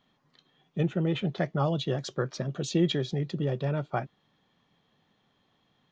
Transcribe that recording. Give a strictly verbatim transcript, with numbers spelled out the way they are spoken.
Information technology experts and procedures need to be identified.